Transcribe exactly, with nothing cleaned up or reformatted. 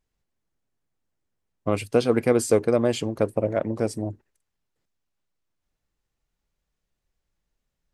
ما شفتهاش قبل كده، بس لو كده ماشي، ممكن اتفرج على- ممكن اسمعها.